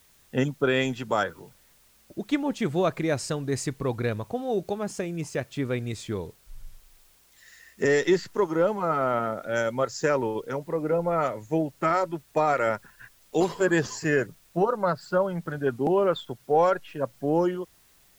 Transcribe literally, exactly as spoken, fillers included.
Empreende Bairro. O que motivou a criação desse programa? Como, como essa iniciativa iniciou? É, esse programa, é, Marcelo, é um programa voltado para oferecer formação empreendedora, suporte, apoio